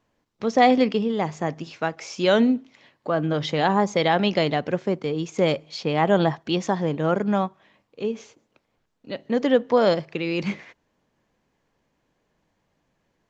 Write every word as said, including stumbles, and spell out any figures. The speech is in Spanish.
¿Vos sabés lo que es la satisfacción cuando llegás a cerámica y la profe te dice, llegaron las piezas del horno? Es, no, no te lo puedo describir.